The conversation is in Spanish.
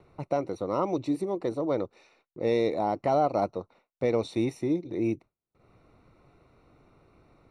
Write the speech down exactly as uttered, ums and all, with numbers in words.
Bastante, sonaba muchísimo que eso, bueno, eh, a cada rato. Pero sí, sí, y